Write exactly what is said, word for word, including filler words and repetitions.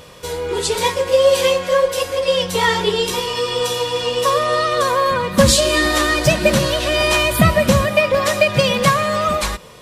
मुझे लगती है तू कितनी प्यारी है, खुशियाँ जितनी है सब ढूंढ ढूंढ के